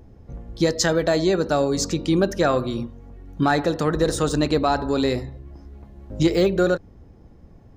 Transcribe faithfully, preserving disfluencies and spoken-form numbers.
कि अच्छा बेटा ये बताओ इसकी कीमत क्या होगी। माइकल थोड़ी देर सोचने के बाद बोले, ये एक डॉलर